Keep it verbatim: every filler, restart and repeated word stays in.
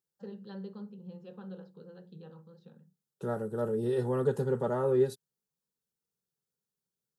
el plan de contingencia cuando las cosas aquí ya no funcionen. Claro, claro, y es bueno que estés preparado y eso.